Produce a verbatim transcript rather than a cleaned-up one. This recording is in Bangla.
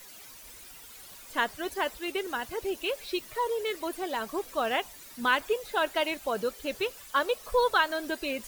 ছাত্রছাত্রীদের মাথা থেকে শিক্ষা ঋণের বোঝা লাঘব করার মার্কিন সরকারের পদক্ষেপে আমি খুব আনন্দ পেয়েছি।